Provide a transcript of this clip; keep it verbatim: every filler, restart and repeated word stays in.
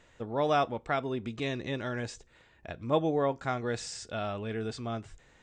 The rollout will probably begin in earnest at Mobile World Congress uh, later this month.